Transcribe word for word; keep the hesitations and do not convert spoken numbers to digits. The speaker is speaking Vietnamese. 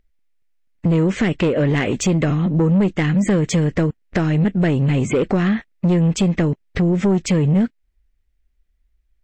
Nếu phải kể ở lại trên đó bốn mươi tám giờ chờ tàu, tòi mất bảy ngày dễ quá, nhưng trên tàu, thú vui trời nước.